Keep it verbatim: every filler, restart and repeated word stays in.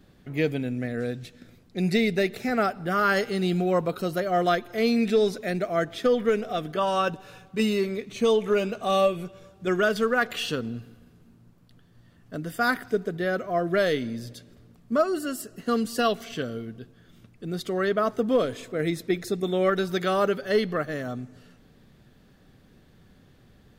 given in marriage. Indeed, they cannot die anymore because they are like angels and are children of God, being children of the resurrection. And the fact that the dead are raised, Moses himself showed in the story about the bush, where he speaks of the Lord as the God of Abraham,